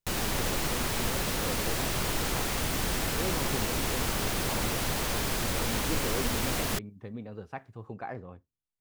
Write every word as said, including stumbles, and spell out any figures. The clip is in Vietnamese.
Biết rồi, mình thấy mình đang rửa sách thì thôi không cãi được rồi.